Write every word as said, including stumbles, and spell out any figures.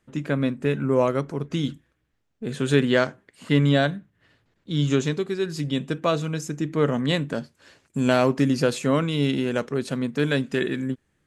automáticamente lo haga por ti. Eso sería genial y yo siento que es el siguiente paso en este tipo de herramientas, la utilización y el aprovechamiento de la inteligencia